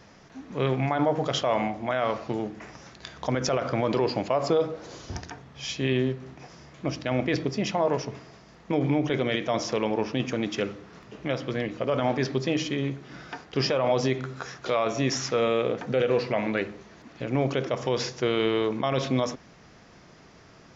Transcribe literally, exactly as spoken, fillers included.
Mai mă apuc așa, mai ia cu comerțiala când văd roșu în față și, nu știu, am împins puțin și am luat roșu. Nu, nu cred că meritam să luăm roșu, nici eu, nici el. Nu mi-a spus nimic, doar ne-am împins puțin și tușerul am auzit că a zis să bere roșu la amândoi. Deci nu cred că a fost, mai ales în noastră.